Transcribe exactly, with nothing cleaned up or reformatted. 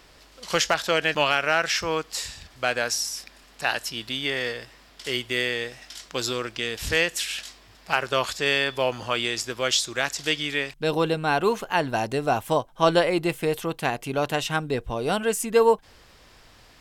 خوشبختانه مقرر شد بعد از تعطیلی عید بزرگ فطر پرداخت وام‌های ازدواج صورت بگیره. به قول معروف الوعده وفا. حالا عید فطر و تعطیلاتش هم به پایان رسیده و